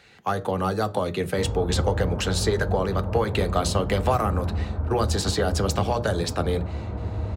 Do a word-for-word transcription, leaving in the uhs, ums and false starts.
Aikoinaan jakoikin Facebookissa kokemuksensa siitä, kun olivat poikien kanssa oikein varannut Ruotsissa sijaitsevasta hotellista, niin